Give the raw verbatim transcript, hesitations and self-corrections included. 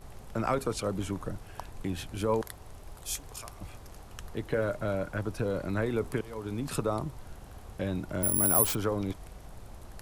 Een uitwedstrijd bezoeken is zo super gaaf. Ik uh, uh, heb het uh, een hele periode niet gedaan. En uh, mijn oudste zoon is